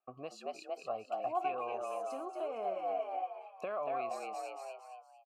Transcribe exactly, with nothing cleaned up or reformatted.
this week, like, I feel stupid. There are always